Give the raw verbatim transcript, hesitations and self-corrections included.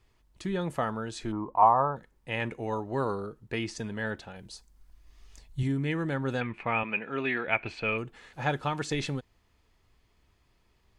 two young farmers who are and or were based in the Maritimes. You may remember them from an earlier episode. I had a conversation with